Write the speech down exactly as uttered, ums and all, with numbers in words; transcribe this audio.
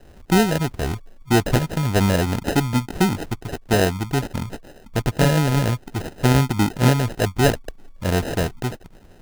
Through Edison, the attention of the magnet should decrease with the spread the distance, but the far left is shown to be eminent at breadth and at that distance.